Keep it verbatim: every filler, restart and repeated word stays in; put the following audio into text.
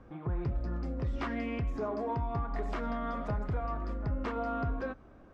We wait, the streets I walk are sometimes dark, but the